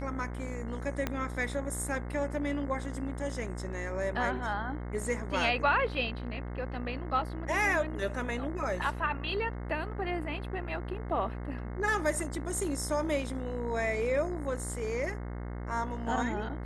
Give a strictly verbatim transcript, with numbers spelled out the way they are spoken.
reclamar que nunca teve uma festa, você sabe que ela também não gosta de muita gente, né? Ela é mais Aham. reservada. Sim, é igual a gente, né? Porque eu também não gosto muito É, eu, de eu também não gosto. A família estando presente pra mim é o que importa. Não, vai ser tipo assim, só mesmo é eu, você, a mamãe. Aham.